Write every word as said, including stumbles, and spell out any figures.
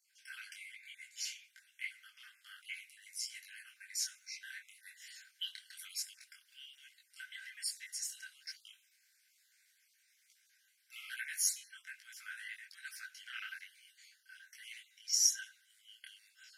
perché l'I D C è una mamma e tiene insieme le robe che sa cucinare bene. Ho dovuto fare lo sport, la mia prima esperienza è stata con judo da ragazzino, per poi fare poi da fattinari, tennis, nuoto,